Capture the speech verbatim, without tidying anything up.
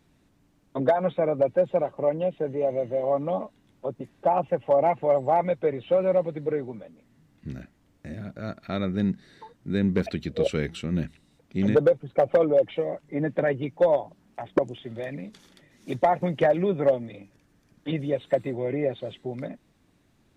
Τον κάνω σαράντα τέσσερα χρόνια, σε διαβεβαιώνω ότι κάθε φορά φοβάμαι περισσότερο από την προηγούμενη. Ναι. Ε, άρα δεν, δεν πέφτω και τόσο έξω, ναι. Είναι... Δεν πέφτεις καθόλου έξω. Είναι τραγικό αυτό που συμβαίνει. Υπάρχουν και αλλού δρόμοι ίδιας κατηγορίας, ας πούμε,